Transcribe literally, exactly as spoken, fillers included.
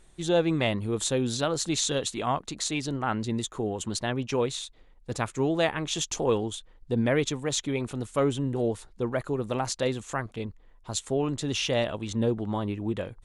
deserving men who have so zealously searched the Arctic seas and lands in this cause must now rejoice that after all their anxious toils, the merit of rescuing from the frozen north the record of the last days of Franklin has fallen to the share of his noble-minded widow.